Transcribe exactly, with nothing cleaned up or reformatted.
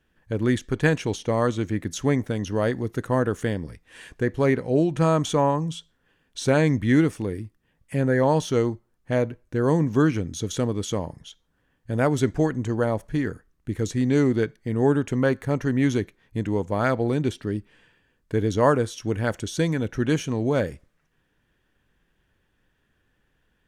At least potential stars if he could swing things right with the Carter family. They played old-time songs, sang beautifully, and they also had their own versions of some of the songs. And that was important to Ralph Peer, because he knew that in order to make country music into a viable industry, that his artists would have to sing in a traditional way.